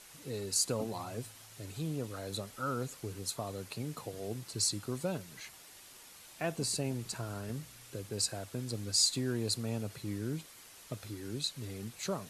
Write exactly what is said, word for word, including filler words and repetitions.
is still alive, and he arrives on Earth with his father King Cold to seek revenge. At the same time that this happens, a mysterious man appears, appears named Trunk.